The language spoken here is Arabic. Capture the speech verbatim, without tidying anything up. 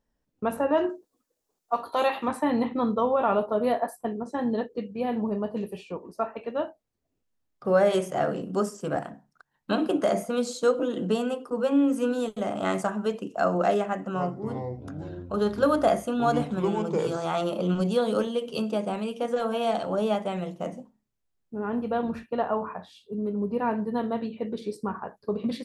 مثلا اقترح مثلا ان احنا ندور على طريقة اسهل مثلا نرتب بيها المهمات اللي في الشغل، صح كده؟ كويس قوي. بصي بقى، ممكن تقسمي الشغل بينك وبين زميلة يعني صاحبتك او اي حد موجود، وتطلبوا تقسيم واضح من المدير. يعني المدير يقولك انت هتعملي كذا وهي وهي هتعمل كذا. انا عندي بقى مشكلة اوحش، ان المدير عندنا ما بيحبش يسمع حد، هو بيحبش